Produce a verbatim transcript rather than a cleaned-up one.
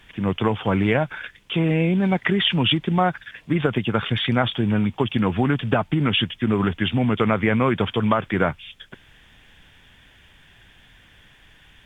κτηνοτρόφου αλεία και είναι ένα κρίσιμο ζήτημα. Είδατε και τα χθεσινά στο Ελληνικό Κοινοβούλιο, την ταπείνωση του κοινοβουλευτισμού με τον αδιανόητο αυτόν μάρτυρα